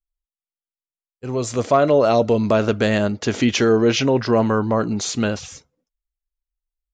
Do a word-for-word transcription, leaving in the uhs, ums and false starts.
It was the final album by the band to feature original drummer Martin Smith.